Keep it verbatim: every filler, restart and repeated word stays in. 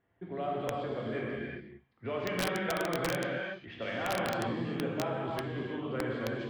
Vinculados ao seu gabinete. Jorginho Melo e Carlos Zé estranharam-se no último detalhe do segundo turno da eleição.